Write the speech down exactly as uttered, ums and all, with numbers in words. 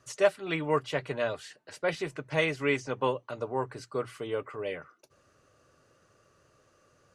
It's definitely worth checking out, especially if the pay is reasonable and the work is good for your career.